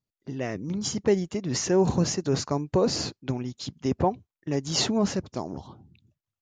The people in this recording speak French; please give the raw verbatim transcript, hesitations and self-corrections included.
La municipalité de São José dos Campos, dont l'équipe dépend, la dissout en septembre.